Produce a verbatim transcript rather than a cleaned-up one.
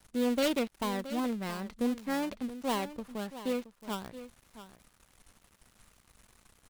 The invaders fired one round, then turned and fled before a fierce charge.